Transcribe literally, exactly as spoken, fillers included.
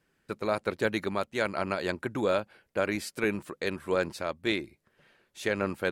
setelah terjadi kematian anak yang kedua dari strain influenza B. Shannon